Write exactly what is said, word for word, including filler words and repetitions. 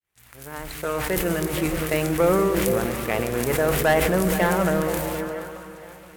I saw fiddle and shoe thing, bro. You want a granny with your dog bite, no cow, no.